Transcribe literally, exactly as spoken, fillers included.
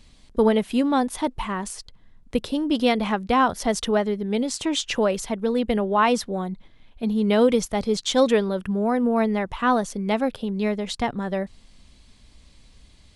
But when a few months had passed, the king began to have doubts as to whether the minister's choice had really been a wise one, and he noticed that his children lived more and more in their palace and never came near their stepmother.